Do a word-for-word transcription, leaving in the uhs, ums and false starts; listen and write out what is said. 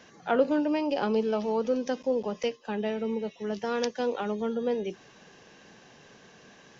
އަޅުގަނޑުމެންގެ އަމިއްލަ ހޯދުންތަކުން ގޮތެއް ކަނޑައެޅުމުގެ ކުޅަދާނަކަށް އަޅުގަނޑުމެން ލިބިފަ